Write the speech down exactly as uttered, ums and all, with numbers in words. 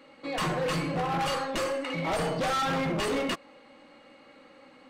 அர்ஜானி